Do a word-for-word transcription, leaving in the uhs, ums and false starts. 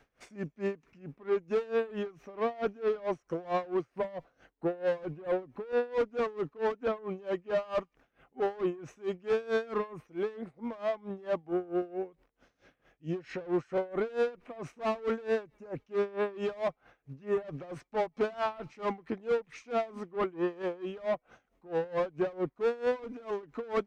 всі піпки придеє с радио с Клауса. Кодел, кодел, кодел, не герт, ой, сигерос, линк мам не буд. Ішов шорета саулетя кеyo, деда с попячем кнюпща с гулеyo. Кодел, кодел, кодел.